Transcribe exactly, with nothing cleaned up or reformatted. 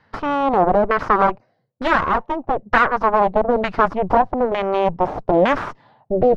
or whatever. So, like, yeah, I think that that was a really good one because you definitely need the space